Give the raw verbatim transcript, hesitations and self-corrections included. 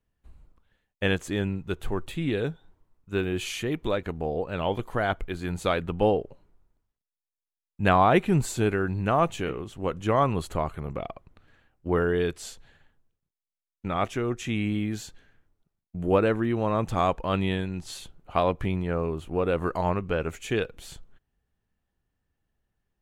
And it's in the tortilla that is shaped like a bowl, and all the crap is inside the bowl. Now, I consider nachos what John was talking about, where it's nacho cheese, whatever you want on top, onions, jalapenos, whatever, on a bed of chips.